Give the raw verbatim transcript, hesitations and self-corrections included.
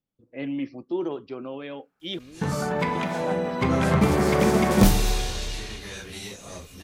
en mi futuro yo no veo hijos.